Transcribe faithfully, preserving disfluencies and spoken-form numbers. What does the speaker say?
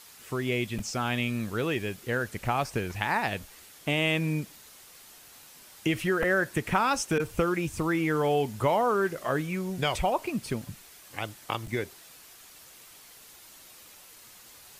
free agent signing, really, that Eric DeCosta has had. And if you're Eric DeCosta, thirty-three-year-old guard, are you no. talking to him? I'm I'm good.